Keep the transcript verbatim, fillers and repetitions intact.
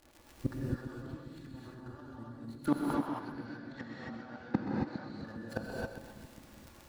Tu